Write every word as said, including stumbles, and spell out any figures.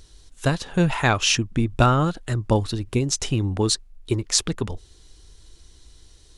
That her house should be barred and bolted against him was inexplicable.